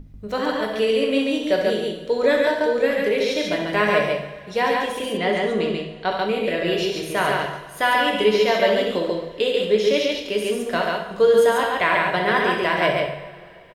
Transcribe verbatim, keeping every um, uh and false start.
वह अकेले में ही कभी पूरा का पूरा दृश्य बनता है, या किसी नज़्म में अपने प्रवेश के साथ सारी दृश्यावली को एक विशिष्ट किस्म का गुलजार टैग बना देता है।